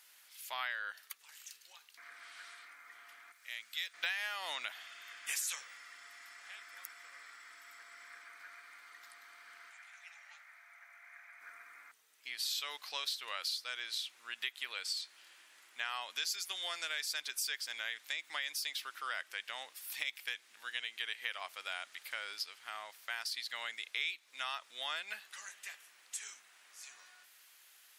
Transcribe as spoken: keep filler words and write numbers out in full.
fire. Fire to what? And get down. Yes, sir. He is so close to us. That is ridiculous. Now, this is the one that I sent at six, and I think my instincts were correct. I don't think that we're going to get a hit off of that because of how fast he's going. The eight, not one. Correct depth, two, zero.